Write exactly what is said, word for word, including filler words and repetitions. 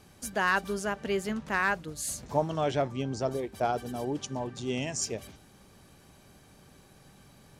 os dados apresentados. Como nós já havíamos alertado na última audiência,